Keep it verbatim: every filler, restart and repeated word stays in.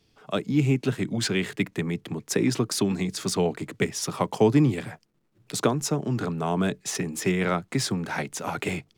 Eine einheitliche Ausrichtung, damit man die Seisler Gesundheitsversorgung besser koordinieren kann. Das Ganze unter dem Namen Sensera Gesundheits A G.